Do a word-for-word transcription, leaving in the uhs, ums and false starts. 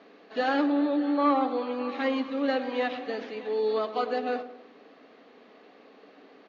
آتاهم الله من حيث لم يحتسبوا وقذف